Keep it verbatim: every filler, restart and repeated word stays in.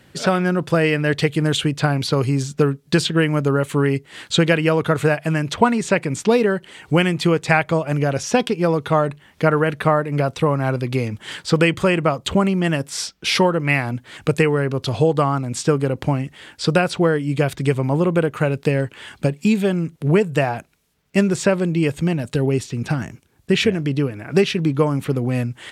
He's telling them to play, and they're taking their sweet time, so he's they're disagreeing with the referee. So he got a yellow card for that. And then twenty seconds later, went into a tackle and got a second yellow card, got a red card, and got thrown out of the game. So they played about twenty minutes short of man, but they were able to hold on and still get a point. So that's where you have to give them a little bit of credit there. But even with that, in the seventieth minute, they're wasting time. They shouldn't yeah. be doing that. They should be going for the win.